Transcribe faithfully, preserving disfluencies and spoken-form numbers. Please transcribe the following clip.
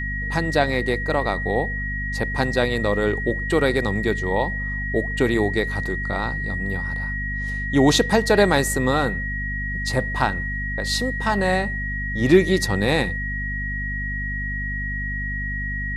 재판장에게 끌어가고 재판장이 너를 옥졸에게 넘겨주어 옥졸이 옥에 가둘까 염려하라. 이 오십팔 절의 말씀은 재판, 그러니까 심판에 이르기 전에